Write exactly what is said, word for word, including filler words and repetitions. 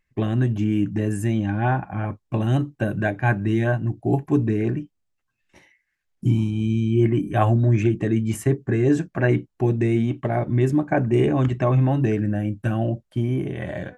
plano de desenhar a planta da cadeia no corpo dele e ele arruma um jeito ali de ser preso para poder ir para a mesma cadeia onde está o irmão dele, né? Então, que é,